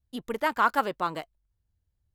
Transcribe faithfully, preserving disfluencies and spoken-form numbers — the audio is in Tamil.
இப்படித்தான் காக்கா வைப்பாங்க.